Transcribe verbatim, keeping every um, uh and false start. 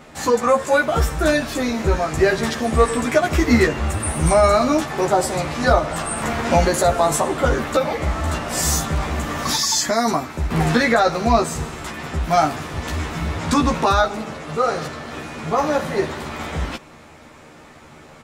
Sobrou foi bastante ainda, mano. E a gente comprou tudo que ela queria. Mano, vou colocar assim aqui, ó. Vamos ver se vai passar o cartão. Chama. Obrigado, moça. Mano, tudo pago. Dois. Vamos, minha filha.